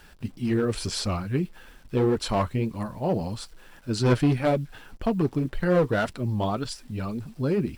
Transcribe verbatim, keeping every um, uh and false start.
the ear of society, they were talking, or almost, as if he had publicly paragraphed a modest young lady.